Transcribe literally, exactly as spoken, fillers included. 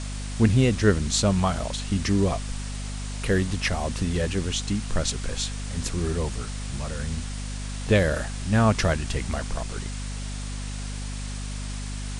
When he had driven some miles, he drew up, carried the child to the edge of a steep precipice, and threw it over, muttering, "There, now try to take my property."